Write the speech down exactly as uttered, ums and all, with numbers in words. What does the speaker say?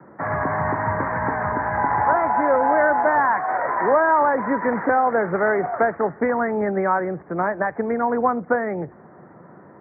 Thank you. We're back. Well, as you can tell, there's a very special feeling in the audience tonight, and that can mean only one thing.